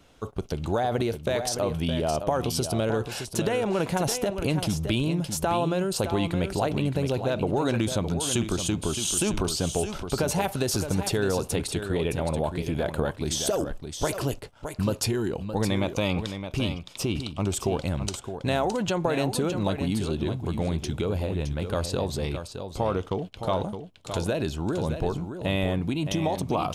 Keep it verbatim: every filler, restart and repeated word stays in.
work with the gravity effects of the uh, particle system editor. Today I'm going to kind of step into beam style emitters, like where you can make lightning and things like that, but we're going to do something super, super, super simple, because half of this is the material it takes to create it, and I want to walk you through that correctly. So, right-click, material. We're going to name that thing P T underscore M. Now, we're going to jump right into it, and like we usually do, we're going to go ahead and make ourselves a particle color, because that is real important, and we need two multipliers.